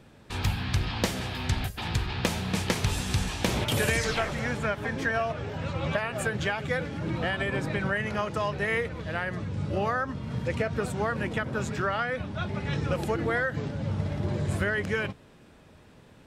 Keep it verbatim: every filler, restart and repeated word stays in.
Today we're about to use the Fintrail pants and jacket, and it has been raining out all day and I'm warm. They kept us warm, they kept us dry. The footwear is very good.